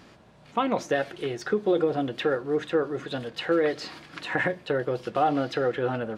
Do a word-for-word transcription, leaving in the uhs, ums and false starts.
Final step is cupola goes onto turret roof, turret roof goes onto turret, turret, turret goes to the bottom of the turret, which goes onto the